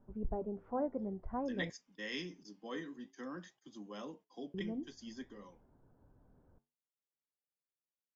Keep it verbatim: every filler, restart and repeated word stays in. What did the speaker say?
Wie bei den folgenden Teilen. The next day, the boy returned to the well, hoping to see the girl.